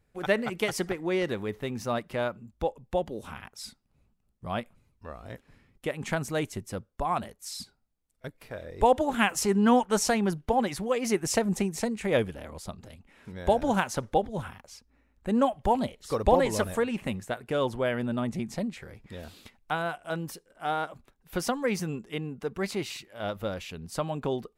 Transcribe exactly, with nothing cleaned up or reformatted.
Well, then it gets a bit weirder with things like uh, bo bobble hats, right? Right. Getting translated to bonnets. Okay. Bobble hats are not the same as bonnets. What is it, the seventeenth century over there or something? Yeah. Bobble hats are bobble hats. They're not bonnets. Got a bonnets are frilly it. things that girls wear in the nineteenth century. Yeah. Uh, and uh, for some reason, in the British uh, version, someone called